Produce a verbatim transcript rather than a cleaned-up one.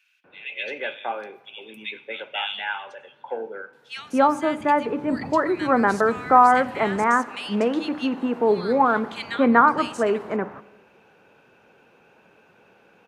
I think that's probably what we need to think about now that it's colder. He also says it's important to remember scarves and masks made to keep people warm cannot replace an appropriate